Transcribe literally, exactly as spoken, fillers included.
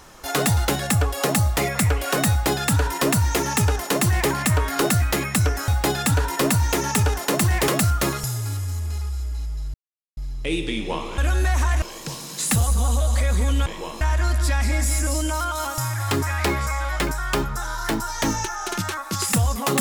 A B Y सब होके हुना तारो चाहे सुना।